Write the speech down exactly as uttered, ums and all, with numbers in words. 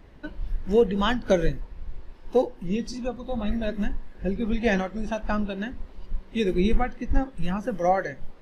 वो डिमांड कर रहे हैं। तो ये चीज़ भी आपको तो माइंड में रखना है, हल्के फुल्के एनाटॉमी के साथ काम करना है। ये देखो ये पार्ट कितना यहाँ से ब्रॉड है,